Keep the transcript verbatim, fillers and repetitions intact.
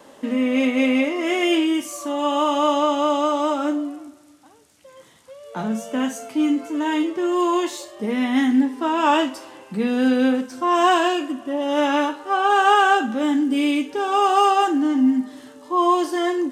Lison, als das Kindlein durch den Wald getragen, da haben die Dornen Rosen